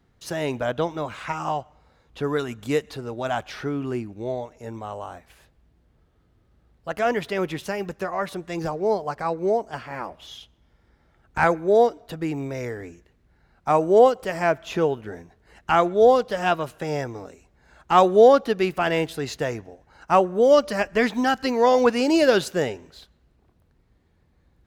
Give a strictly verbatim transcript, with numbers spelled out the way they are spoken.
saying, but I don't know how to really get to the what I truly want in my life. Like, I understand what you're saying, but there are some things I want. Like, I want a house. I want to be married. I want to have children. I want to have a family. I want to be financially stable. I want to have, there's nothing wrong with any of those things.